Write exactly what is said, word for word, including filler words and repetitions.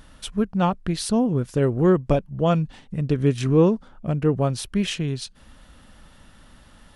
This would not be so if there were but one individual under one species.